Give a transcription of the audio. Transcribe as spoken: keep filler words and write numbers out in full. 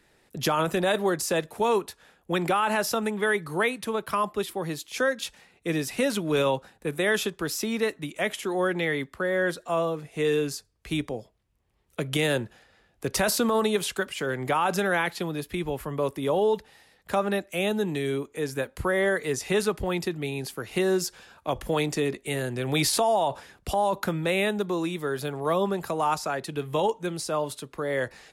Jonathan Edwards said, quote, "When God has something very great to accomplish for his church, it is his will that there should precede it the extraordinary prayers of his people." Again, the testimony of Scripture and God's interaction with his people from both the Old Covenant and the New is that prayer is his appointed means for his appointed end. And we saw Paul command the believers in Rome and Colossae to devote themselves to prayer,